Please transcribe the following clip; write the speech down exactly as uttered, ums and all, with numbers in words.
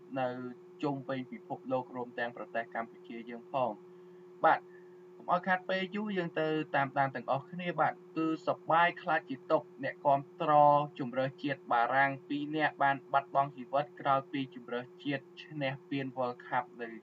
នៅជុំវិញពិភពលោករួមទាំងប្រទេសកម្ពុជាយើងផងបាទកុំឲ្យខាតពេលយូរយើងទៅតាមដានទាំងអស់គ្នាបាទគឺសប្បាយខ្លាចជាទុកអ្នកគ្រប់គ្រងជំរឿជាតិបារាំងពីរនាក់បានបាត់បង់ជីវិតក្រោយពីជំរឿជាតិឈ្នះពាន World Cup នៅ